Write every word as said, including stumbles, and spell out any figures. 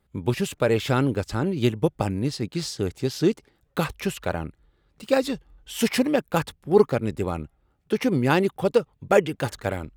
بہٕ چھس پریشان گژھان ییٚلہ بہٕ پننس أکس سٲتھیس سۭتۍ کتھ چھس کران تکیاز سہ چھنہٕ مےٚ کتھ پوٗرٕ کرنہٕ دوان تہٕ چھ میانہ کھۄتہٕ بڈِ کتھٕ کران۔